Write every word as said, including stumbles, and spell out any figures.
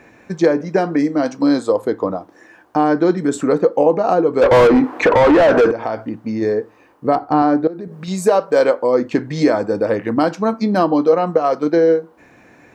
جدیدم به این مجموعه اضافه کنم، اعدادی به صورت آب علاوه آی که آی عدد حقیقیه و اعداد بی ضرب در آی که بی عدد حقیقی. مجبورم این نمادارم به اعداد